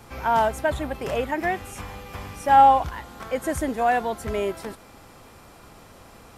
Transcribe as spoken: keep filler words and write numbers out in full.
uh, especially with the eight hundreds. So it's just enjoyable to me to